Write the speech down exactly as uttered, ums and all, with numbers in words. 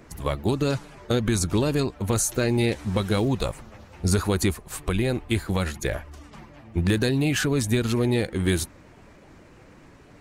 два года обезглавил восстание багаудов, захватив в плен их вождя. Для дальнейшего сдерживания вез...